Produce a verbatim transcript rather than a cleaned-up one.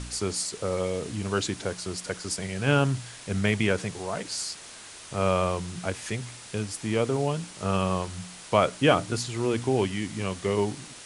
Texas, uh, University of Texas, Texas A and M, and maybe I think Rice, um, I think is the other one. Um, but yeah, this is really cool. You, you know, go